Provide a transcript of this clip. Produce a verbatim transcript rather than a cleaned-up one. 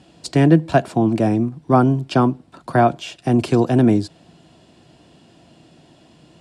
Standard platform game, run, jump, crouch, and kill enemies.